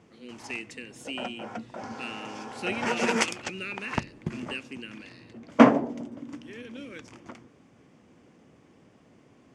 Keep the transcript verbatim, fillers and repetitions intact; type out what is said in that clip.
home state of Tennessee. Um, so, you know, I'm, I'm not mad. I'm definitely not mad.